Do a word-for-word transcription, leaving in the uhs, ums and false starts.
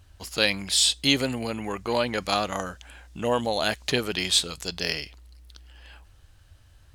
things even when we're going about our normal activities of the day.